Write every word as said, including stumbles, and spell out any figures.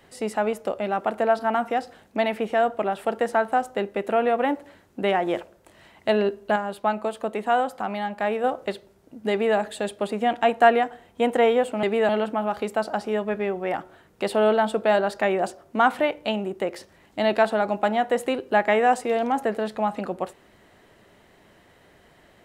Sí se ha visto en la parte de las ganancias beneficiado por las fuertes alzas del petróleo Brent de ayer. El, los bancos cotizados también han caído es, debido a su exposición a Italia y entre ellos uno debido a uno de los más bajistas ha sido B B V A, que solo le han superado las caídas Mapfre e Inditex. En el caso de la compañía textil, la caída ha sido de más del tres coma cinco por ciento.